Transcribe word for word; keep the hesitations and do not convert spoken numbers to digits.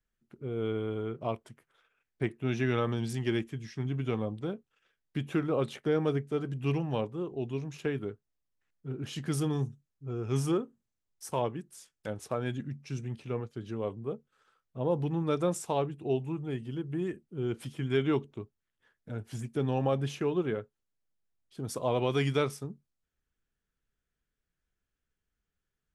e, artık teknolojiye yönelmemizin gerektiği düşünüldüğü bir dönemde bir türlü açıklayamadıkları bir durum vardı. O durum şeydi. E, Işık hızının e, hızı sabit. Yani saniyede üç yüz bin kilometre civarında. Ama bunun neden sabit olduğuyla ilgili bir e, fikirleri yoktu. Yani fizikte normalde şey olur ya. İşte mesela arabada gidersin.